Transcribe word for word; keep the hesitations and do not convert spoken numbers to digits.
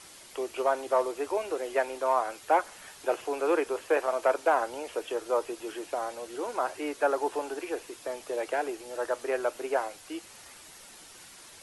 Giovanni Paolo secondo negli anni novanta dal fondatore Don Stefano Tardani, sacerdote diocesano di Roma, e dalla cofondatrice assistente laiale signora Gabriella Briganti,